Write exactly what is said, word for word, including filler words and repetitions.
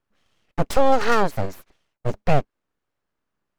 The tall houses with big